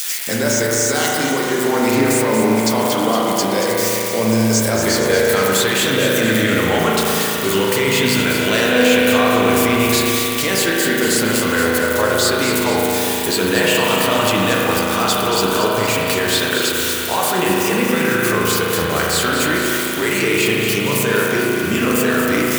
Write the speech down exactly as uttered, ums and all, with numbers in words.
And that's exactly what you're going to hear from when we talk to Robbie today on this episode. That conversation, that interview in a moment, with locations in Atlanta, Chicago, and Phoenix. Cancer Treatment Centers of America, part of City of Hope, is a national oncology network of hospitals and outpatient care centers offering an integrated approach that combines surgery, radiation, chemotherapy, immunotherapy,